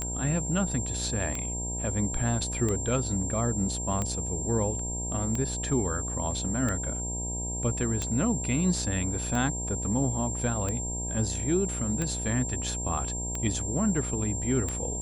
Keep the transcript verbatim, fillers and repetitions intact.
I have nothing to say, having passed through a dozen garden spots of the world on this tour across America. But there is no gainsaying the fact that the Mohawk Valley, as viewed from this vantage spot, is wonderfully beautiful.